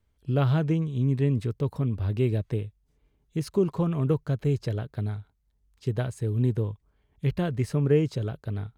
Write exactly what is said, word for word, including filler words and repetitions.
ᱞᱟᱦᱟᱫᱤᱱ ᱤᱧᱨᱮᱱ ᱡᱚᱛᱚᱠᱷᱚᱱ ᱵᱷᱟᱜᱮ ᱜᱟᱛᱮ ᱥᱠᱩᱞ ᱠᱷᱚᱱ ᱚᱰᱚᱠ ᱠᱟᱛᱮᱭ ᱪᱟᱞᱟᱜ ᱠᱟᱱᱟ ᱪᱮᱫᱟᱜ ᱥᱮ ᱩᱱᱤ ᱫᱚ ᱮᱴᱟᱜ ᱫᱤᱥᱚᱢ ᱨᱮᱭ ᱪᱟᱞᱟᱜ ᱠᱟᱱᱟ ᱾